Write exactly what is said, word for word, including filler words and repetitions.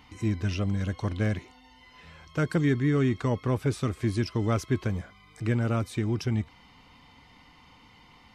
i državni rekorderi. Takav je bio i kao profesor fizičkog vaspitanja, generacije učenika